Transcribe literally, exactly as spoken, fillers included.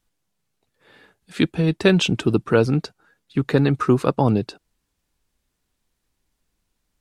If you pay attention to the present, you can improve upon it.